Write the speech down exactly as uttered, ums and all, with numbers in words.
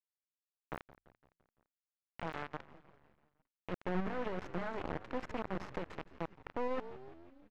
You'll notice now that your fifteen was fixed,